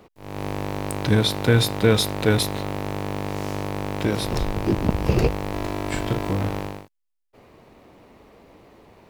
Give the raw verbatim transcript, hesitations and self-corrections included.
Тест, тест, тест, тест. Тест. Что такое?